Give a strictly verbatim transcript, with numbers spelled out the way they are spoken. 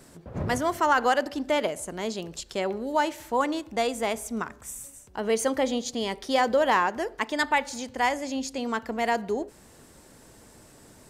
Mas vamos falar agora do que interessa, né, gente? Que é o iPhone dez S Max. A versão que a gente tem aqui é a dourada. Aqui na parte de trás a gente tem uma câmera dupla.